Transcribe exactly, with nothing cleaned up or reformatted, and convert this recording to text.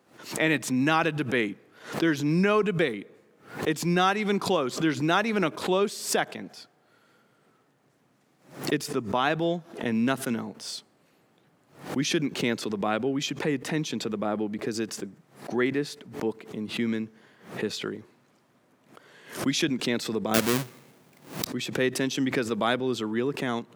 And it's not a debate. There's no debate. It's not even close. There's not even a close second. It's the Bible and nothing else. We shouldn't cancel the Bible. We should pay attention to the Bible because it's the greatest book in human history. We shouldn't cancel the Bible. We should pay attention because the Bible is a real account